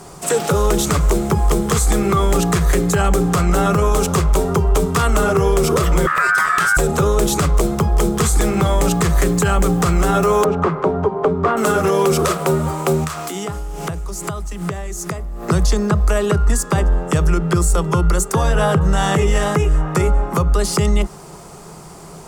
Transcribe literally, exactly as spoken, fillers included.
Цветочно, пусть немножко, хотя бы понарошку, понарошку. Мы цветочно, пусть немножко, хотя бы понарошку, понарошку. Я так устал тебя искать, ночи напролет не спать. Я влюбился в образ твой, родная, ты воплощение.